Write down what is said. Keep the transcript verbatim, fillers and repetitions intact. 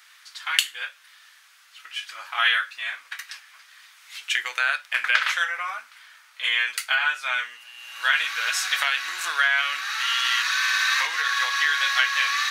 Just a tiny bit. Switch it to the high R P M. Jiggle that, and then turn it on. And as I'm running this, if I move around the motor, you'll hear that I can